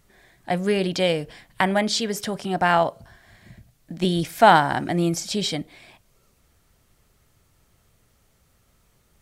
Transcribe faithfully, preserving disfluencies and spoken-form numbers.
I really do. And when she was talking about the firm and the institution,